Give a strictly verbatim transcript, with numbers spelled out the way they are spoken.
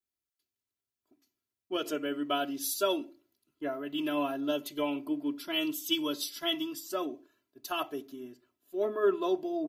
What's up, everybody? So, you already know I love to go on Google Trends, see what's trending. So, the topic is former Lobo